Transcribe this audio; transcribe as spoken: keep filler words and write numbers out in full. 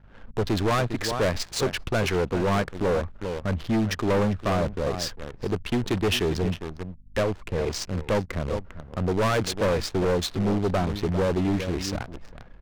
But his wife expressed such pleasure at the white floor and huge glowing fireplace, at the pewter dishes and shelf case and dog kennel, and the wide space there was to move about in where they usually sat,